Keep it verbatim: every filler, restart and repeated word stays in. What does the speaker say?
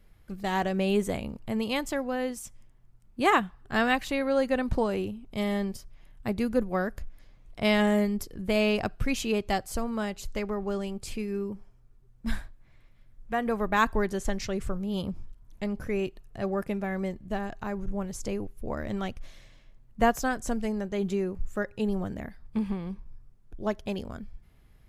that amazing? And the answer was, yeah, I'm actually a really good employee and I do good work. And they appreciate that so much, they were willing to bend over backwards essentially for me and create a work environment that I would want to stay for. And like, that's not something that they do for anyone there. Mm-hmm. Like anyone.